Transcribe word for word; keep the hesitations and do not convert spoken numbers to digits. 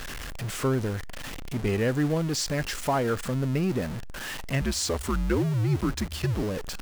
And further, he bade everyone to snatch fire from the maiden, and to suffer no neighbor to kindle it.